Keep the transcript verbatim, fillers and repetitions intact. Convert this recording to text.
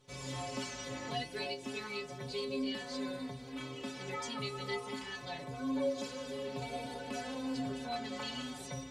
What a great experience for Jamie Dancer and her teammate Vanessa Hadler to perform in these